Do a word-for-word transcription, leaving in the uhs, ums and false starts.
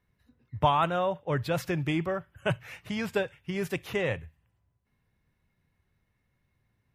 Bono or Justin Bieber. he used a he used a kid.